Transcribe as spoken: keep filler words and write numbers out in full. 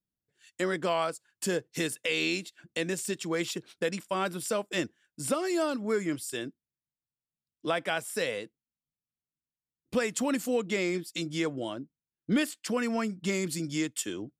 in regards to his age and this situation that he finds himself in. Zion Williamson, like I said, played twenty-four games in year one, missed twenty-one games in year two,